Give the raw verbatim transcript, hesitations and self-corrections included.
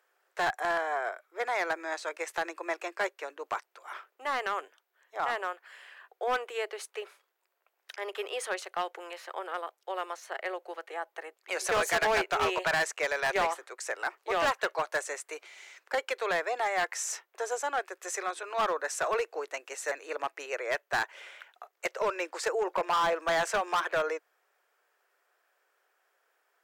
Tää, ää, Venäjällä myös oikeastaan niin kuin melkein kaikki on dupattua. Näin on. Joo. Näin on. On tietysti, ainakin isoissa kaupungeissa on ala, olemassa elokuvateatterit. Jossa voi käydä katsoa niin, alkuperäiskielellä ja tekstityksellä. Mutta lähtökohtaisesti kaikki tulee venäjäksi. Sä sanoit, että silloin sun nuoruudessa oli kuitenkin sen ilmapiiri, että, että on niin kuin se ulkomaailma ja se on mahdollista.